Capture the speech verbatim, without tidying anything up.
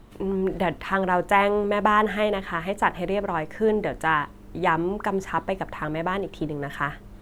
เดี๋ยวทางเราแจ้งแม่บ้านให้นะคะให้จัดให้เรียบร้อยขึ้นเดี๋ยวจะย้ำกำชับไปกับทางแม่บ้านอีกทีหนึ่งนะคะ